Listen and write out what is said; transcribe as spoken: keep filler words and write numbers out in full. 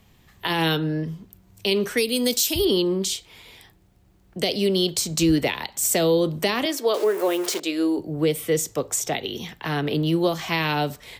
um, and creating the change that you need to do that. So that is what we're going to do with this book study. Um, and you will have